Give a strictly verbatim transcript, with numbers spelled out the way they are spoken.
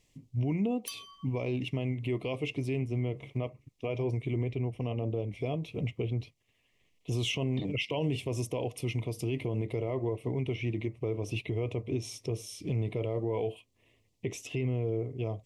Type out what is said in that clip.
wundert, weil ich meine, geografisch gesehen sind wir knapp dreitausend Kilometer nur voneinander entfernt. Entsprechend, das ist schon erstaunlich, was es da auch zwischen Costa Rica und Nicaragua für Unterschiede gibt, weil was ich gehört habe, ist, dass in Nicaragua auch extreme, ja,